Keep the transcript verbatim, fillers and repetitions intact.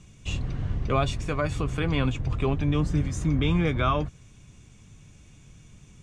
eu acho que você vai sofrer menos, porque ontem deu um serviço bem legal.